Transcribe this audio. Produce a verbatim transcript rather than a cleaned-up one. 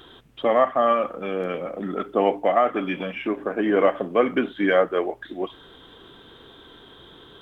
بصراحة التوقعات اللي نشوفها هي راح تظل بالزيادة